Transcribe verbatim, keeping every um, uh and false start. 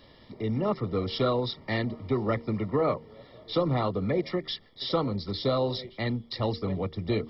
enough of those cells and direct them to grow. Somehow the matrix summons the cells and tells them what to do.